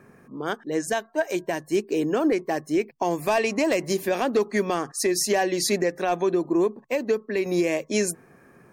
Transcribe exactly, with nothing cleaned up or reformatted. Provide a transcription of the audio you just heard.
Les acteurs étatiques et non étatiques ont validé les différents documents, ceci à l'issue des travaux de groupe et de plénière.